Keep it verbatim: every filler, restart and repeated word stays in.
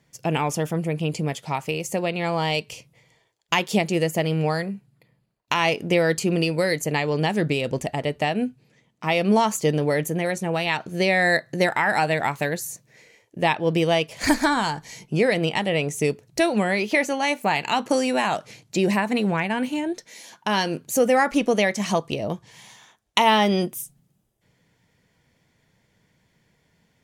an ulcer from drinking too much coffee. So when you're like, I can't do this anymore, I there are too many words and I will never be able to edit them. I am lost in the words and there is no way out. There, there are other authors that will be like, haha, you're in the editing soup. Don't worry, here's a lifeline. I'll pull you out. Do you have any wine on hand? Um, so there are people there to help you. And